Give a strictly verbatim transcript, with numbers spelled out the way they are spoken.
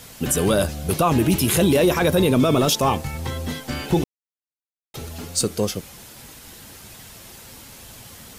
متزوقه بطعم بيتي يخلي اي حاجه تانية جنبها ملهاش طعم. ستاشر